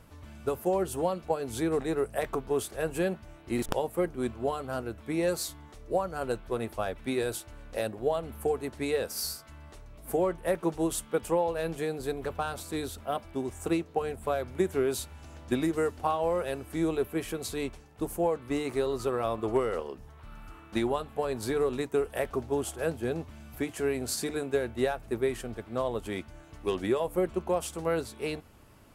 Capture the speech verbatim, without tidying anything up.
The Ford's one point oh liter EcoBoost engine is offered with one hundred P S, one hundred twenty-five P S, and one hundred forty P S. Ford EcoBoost petrol engines in capacities up to three point five liters deliver power and fuel efficiency to Ford vehicles around the world. The one point oh liter EcoBoost engine, featuring cylinder deactivation technology, will be offered to customers in